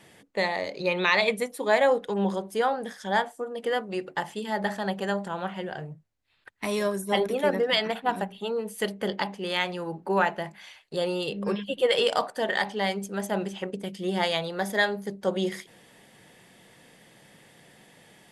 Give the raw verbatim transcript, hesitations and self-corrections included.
ت- يعني معلقة زيت صغيرة وتقوم مغطياها ومدخلاها الفرن كده، بيبقى فيها دخنة كده وطعمها حلو قوي. ايوه بالظبط خلينا كده بما ان بتبقى احنا حلوة. فاتحين سيرة الاكل يعني والجوع ده، يعني قوليلي كده ايه اكتر اكلة انت مثلا بتحبي تاكليها، يعني مثلا في الطبيخ.